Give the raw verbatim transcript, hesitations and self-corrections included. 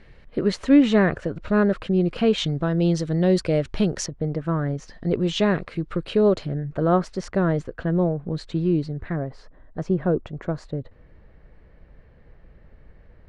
It was through Jacques that the plan of communication by means of a nosegay of pinks had been devised, and it was Jacques who procured him the last disguise that Clement was to use in Paris, as he hoped and trusted.